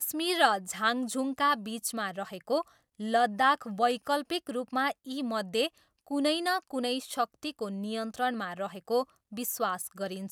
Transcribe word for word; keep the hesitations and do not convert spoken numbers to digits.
काश्मीर र झाङझुङका बिचमा रहेको लद्दाख वैकल्पिक रूपमा यीमध्ये कुनै न कुनै शक्तिको नियन्त्रणमा रहेको विश्वास गरिन्छ।